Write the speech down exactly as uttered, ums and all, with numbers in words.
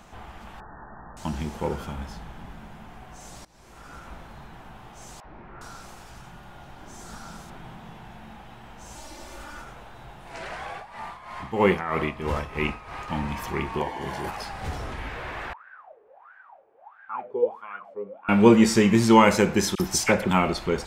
on who qualifies. Boy howdy do I hate only three block wizards. I qualified from, and well you see, this is why I said this was the second hardest place